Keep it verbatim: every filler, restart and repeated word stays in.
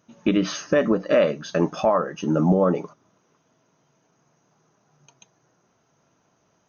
It is fed with eggs and porridge in the morning.